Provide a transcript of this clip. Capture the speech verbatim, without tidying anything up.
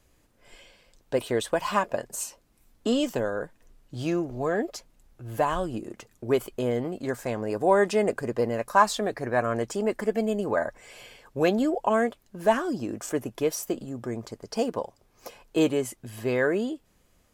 But here's what happens. Either you weren't valued within your family of origin. It could have been in a classroom. It could have been on a team. It could have been anywhere. When you aren't valued for the gifts that you bring to the table, it is very